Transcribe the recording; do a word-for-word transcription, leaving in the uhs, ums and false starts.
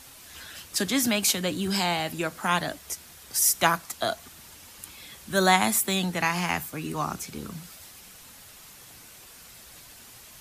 So just make sure that you have your product stocked up. The last thing that I have for you all to do